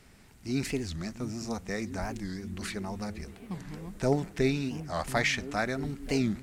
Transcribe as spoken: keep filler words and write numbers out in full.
E, infelizmente, às vezes até a idade do final da vida. Uhum. Então, tem, a faixa etária não tem